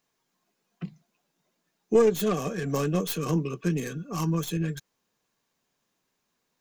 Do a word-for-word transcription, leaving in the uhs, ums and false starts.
Words are, in my not-so-humble opinion, our most inexhaustible